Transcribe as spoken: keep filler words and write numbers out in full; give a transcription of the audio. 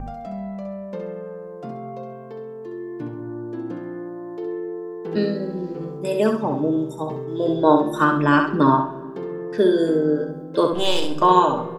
อืมในเรื่องของมุมของมุมมองความรักเนาะคือตัวพี่เองก็